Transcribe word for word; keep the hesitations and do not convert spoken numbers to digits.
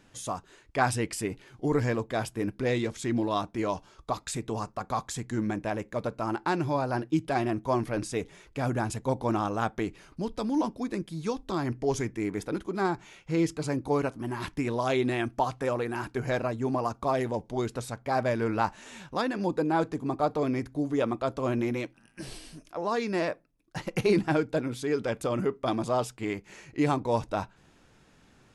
käsiksi Urheilukästin playoff-simulaatio kaksituhattakaksikymmentä, eli otetaan N H L:n itäinen konferenssi, käydään se kokonaan läpi, mutta mulla on kuitenkin jotain positiivista. Nyt kun nämä Heiskasen koirat me nähtiin, Laineen Pate oli nähty Herran Jumala Kaivopuistossa kävelyllä. Laine muuten näytti, kun mä katsoin niitä kuvia, mä katsoin niin, niin Laine ei näyttänyt siltä, että se on hyppäämässä askiin ihan kohta